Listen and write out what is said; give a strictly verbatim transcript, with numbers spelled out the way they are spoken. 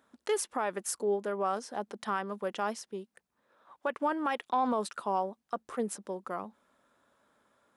This private school there was, at the time of which I speak, what one might almost call a principal girl.